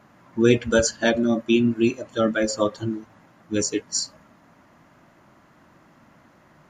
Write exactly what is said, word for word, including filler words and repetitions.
Weight bus have now been reabsorbed by Southern visits.